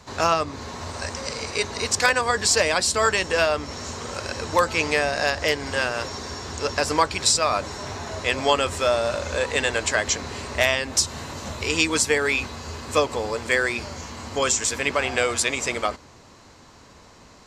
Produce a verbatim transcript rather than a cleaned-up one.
Um, it, it's kind of hard to say. I started um, working uh, in uh, as the Marquis de Sade in one of uh, in an attraction, and he was very vocal and very boisterous. If anybody knows anything about